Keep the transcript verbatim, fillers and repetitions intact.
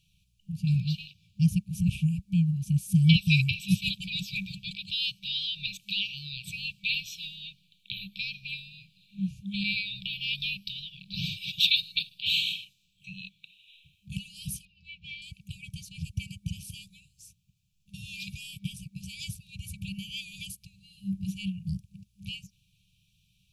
O sea, hace cosas rápido, o sea, salta. Sí, sí, sí, sí, pero es un poquito de todo mezclado, así, peso, eh, cardio, uh-huh. eh, hombre araña y todo, ¿verdad? Sí. Y lo hace muy bien. Ahorita su hija tiene tres años y ella, desde, pues ella es muy disciplinada y ella estuvo, pues el,